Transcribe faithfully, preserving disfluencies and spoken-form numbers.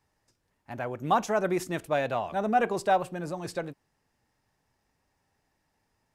And I would much rather be sniffed by a dog. Now, the medical establishment has only started